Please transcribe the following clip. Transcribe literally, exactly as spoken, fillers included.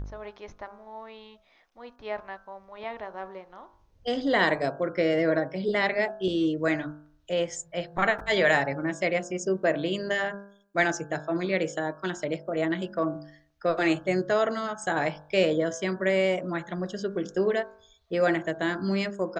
sobre que está muy, muy tierna, como muy agradable, ¿no? Es larga, porque de verdad que es larga y bueno, es, es para llorar, es una serie así súper linda. Bueno, si estás familiarizada con las series coreanas y con, con este entorno, sabes que ellos siempre muestran mucho su cultura y bueno, está tan muy enfocada